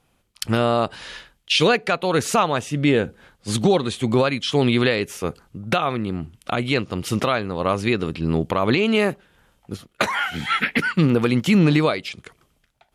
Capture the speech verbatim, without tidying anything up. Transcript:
Человек, который сам о себе с гордостью говорит, что он является давним агентом Центрального разведывательного управления, Валентин Наливайченко.